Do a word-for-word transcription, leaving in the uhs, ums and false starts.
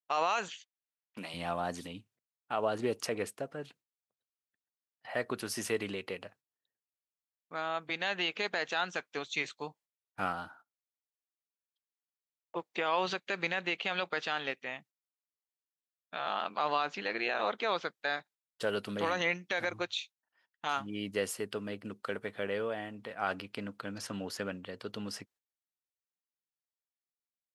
आवाज। नहीं, आवाज नहीं। आवाज भी अच्छा गेस था, पर है कुछ उसी से रिलेटेड है। आ, बिना देखे पहचान सकते हो उस चीज को। हाँ। तो क्या हो सकता है बिना देखे हम लोग पहचान लेते हैं? आ, आवाज ही लग रही है यार, और क्या हो सकता है? चलो तुम्हें थोड़ा hint- हिंट अगर हाँ, कुछ। हाँ। कि जैसे तुम एक नुक्कड़ पे खड़े हो एंड आगे के नुक्कड़ में समोसे बन रहे हैं, तो तुम उसे